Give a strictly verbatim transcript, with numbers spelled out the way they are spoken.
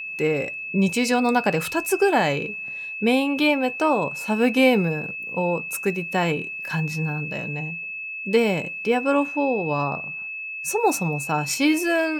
って日常の中でふたつぐらいメインゲームとサブゲームを作りたい感じなんだよね。で、ディアブロフォーはそもそもさ、シーズン